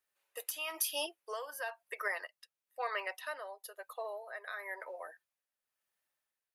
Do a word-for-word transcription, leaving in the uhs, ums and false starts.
The T N T blows up the granite, forming a tunnel to the coal and iron ore.